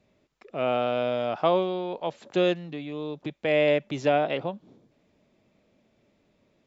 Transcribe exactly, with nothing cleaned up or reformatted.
Uh, how often do you prepare pizza at home?